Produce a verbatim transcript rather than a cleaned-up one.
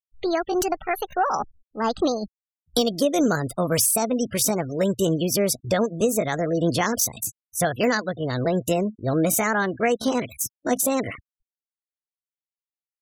Be open to the perfect role, like me. In a given month, over seventy percent of LinkedIn users don't visit other leading job sites. So if you're not looking on LinkedIn, you'll miss out on great candidates, like Sandra.